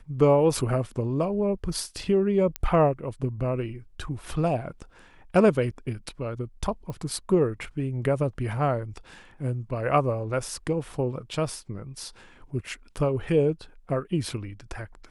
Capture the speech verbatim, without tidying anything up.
those who have the lower posterior part of the body too flat elevate it by the top of the skirt being gathered behind and by other less skillful adjustments, which, though hid, are easily detected.